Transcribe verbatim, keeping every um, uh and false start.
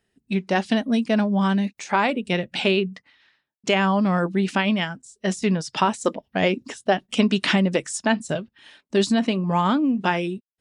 you're definitely going to want to try to get it paid down or refinance as soon as possible, right? Because that can be kind of expensive. There's nothing wrong by